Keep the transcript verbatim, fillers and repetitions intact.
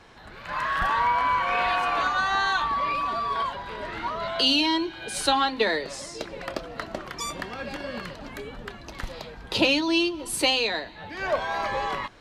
Ian Saunders. Kaylee Sayer.